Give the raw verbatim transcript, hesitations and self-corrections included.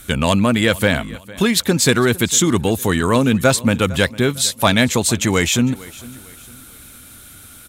On Money F M. Please consider if it's suitable for your own investment objectives, financial situation,